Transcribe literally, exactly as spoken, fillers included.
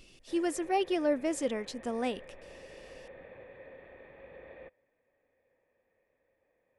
He was a regular visitor to the lake.